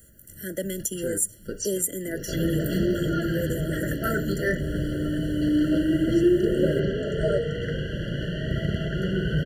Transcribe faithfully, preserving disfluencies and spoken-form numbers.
uh, the mentee sure, is, is in their training and where they are.